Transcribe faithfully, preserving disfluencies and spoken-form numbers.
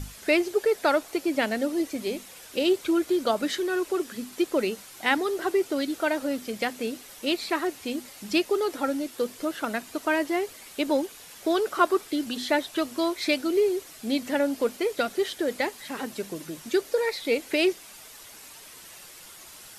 ফেসবুকের তরফ থেকে জানানো হয়েছে যে এই টুলটি গবেষণার উপর ভিত্তি করে এমনভাবে তৈরি করা হয়েছে যাতে এর সাহায্যে যে কোনো ধরনের তথ্য শনাক্ত করা যায় এবং কোন খবরটি বিশ্বাসযোগ্য সেগুলি নির্ধারণ করতে যথেষ্ট এটা সাহায্য করবে। যুক্তরাষ্ট্রের ফেস